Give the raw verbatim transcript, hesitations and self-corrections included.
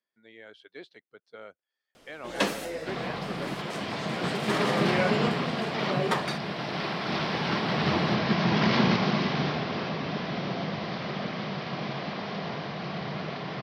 the uh, sadistic, but uh, you know.